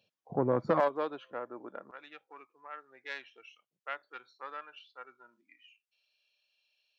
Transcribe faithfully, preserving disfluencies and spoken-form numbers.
خلاصه آزادش کرده بودن ولی یه خورده تو مرز نگهش داشتن بعد فرستادنش سر زندگیش.